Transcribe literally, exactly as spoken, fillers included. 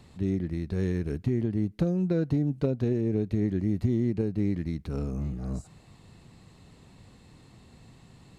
dilly data dilly tongue da dim da data dilly data dilly tongue.